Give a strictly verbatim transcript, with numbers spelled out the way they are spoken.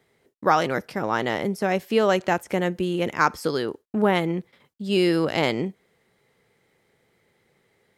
Raleigh, North Carolina. And so I feel like that's going to be an absolute when you and